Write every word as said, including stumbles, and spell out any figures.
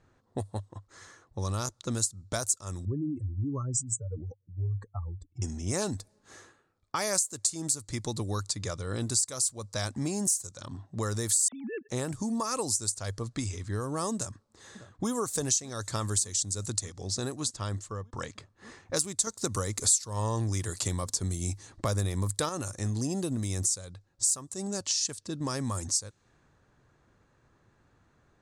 Well, an optimist bets on winning and realizes that it will work out in the end. I asked the teams of people to work together and discuss what that means to them, where they've seen it, and who models this type of behavior around them. We were finishing our conversations at the tables, and it was time for a break. As we took the break, a strong leader came up to me by the name of Donna and leaned into me and said something that shifted my mindset.